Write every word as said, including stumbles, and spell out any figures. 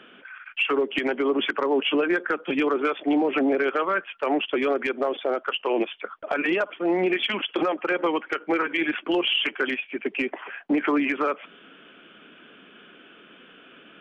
шырокія на Беларусі правоў чалавека, то Еўразвяз не можа не рэагаваць, таму што ён аб'яднаўся на каштоўнасцях. Але я б не лічыў, што нам трэба, вот как мы рабілі з плошчы калісьці, такі міфалагізацыі